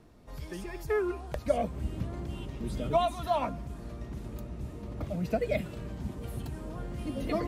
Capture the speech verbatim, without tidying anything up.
See you guys soon. Let's go. We start. Goggles on. Oh, we start again. Go.